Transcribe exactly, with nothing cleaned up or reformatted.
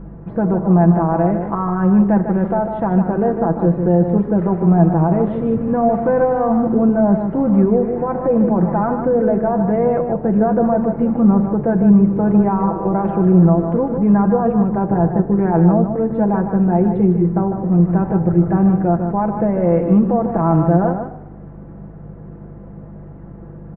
Surse documentare a interpretat și a înțeles aceste surse documentare și ne oferă un studiu foarte important legat de o perioadă mai puțin cunoscută din istoria orașului nostru, din a doua jumătate a secolului al nouăsprezecelea, când aici exista o comunitate britanică foarte importantă.